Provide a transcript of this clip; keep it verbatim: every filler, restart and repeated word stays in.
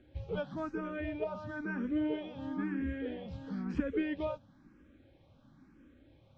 به خدا این رسم مهمونی نیست چه بیگفت